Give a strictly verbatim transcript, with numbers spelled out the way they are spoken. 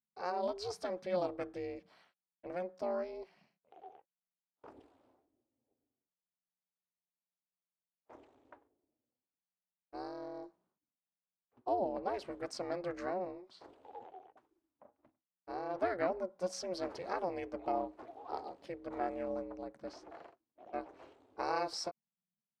Uh, let's just empty a little bit the inventory. Uh, oh, nice, we've got some ender drones. Uh, there we go, that, that seems empty. I don't need the bow. I'll keep the manual in like this. Uh, uh, so